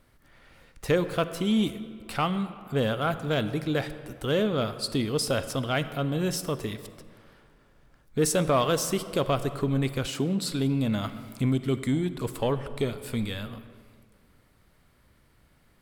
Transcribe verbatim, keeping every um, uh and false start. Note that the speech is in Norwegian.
Teokrati kan være et veldig lettdrevet styresett, sånn rent administrativt. Hvis en bare er sikker på at kommunikasjonslinjene mellom Gud og folket fungerer.